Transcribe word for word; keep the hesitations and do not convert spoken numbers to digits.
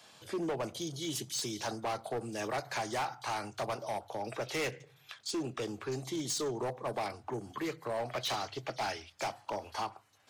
ขึ้นเมื่อวันที่ยี่สิบสี่ธันวาคมในรัฐคายะทางตะวันออกของประเทศซึ่งเป็นพื้นที่สู้รบระหว่างกลุ่มเรียกร้องประชาธิปไตยกับกองทัพ